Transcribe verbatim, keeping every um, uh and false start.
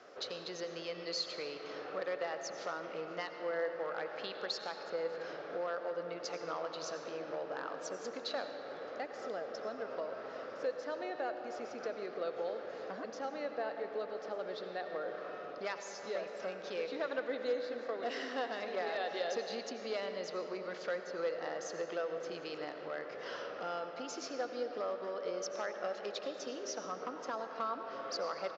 changes in the industry, whether that's from a network or I P perspective or all the new technologies that are being rolled out. So it's a good show. Excellent, wonderful. So tell me about P C C W Global, uh-huh. and tell me about your global television network. Yes, yes. Thank you. Do you have an abbreviation for what? yeah. yeah yes. So G T V N is what we refer to it as, so the Global T V Network. Um, P C C W Global is part of H K T, so Hong Kong Telecom, so our headquarters